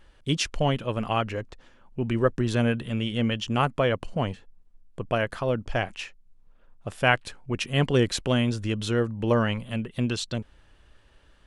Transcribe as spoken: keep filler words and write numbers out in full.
Each point of an object will be represented in the image not by a point, but by a colored patch, a fact which amply explains the observed blurring and indistinct